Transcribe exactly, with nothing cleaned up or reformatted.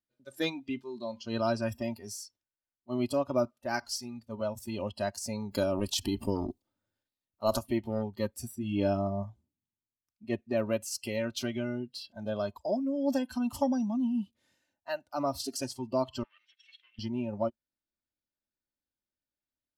the thing people don't realize, I think, is when we talk about taxing the wealthy or taxing uh, rich people, a lot of people get the uh, get their red scare triggered, and they're like, "Oh no, they're coming for my money, and I'm a successful doctor, engineer. Why